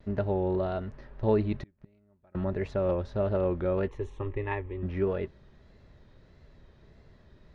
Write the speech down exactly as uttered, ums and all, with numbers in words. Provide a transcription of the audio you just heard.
the whole um, the whole YouTube thing about a month or so so, so ago. It's just something I've enjoyed.